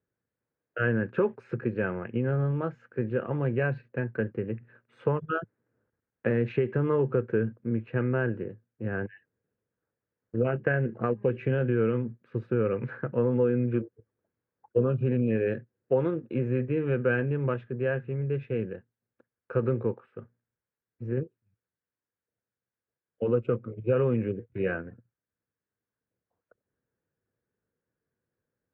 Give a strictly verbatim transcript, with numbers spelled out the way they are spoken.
Aynen, çok sıkıcı ama inanılmaz sıkıcı ama gerçekten kaliteli. Sonra e, Şeytanın Avukatı mükemmeldi. Yani zaten Al Pacino diyorum, susuyorum. Onun oyuncu, onun filmleri, onun izlediğim ve beğendiğim başka diğer filmi de şeydi. Kadın Kokusu. Bizim o da çok güzel oyunculuktu yani.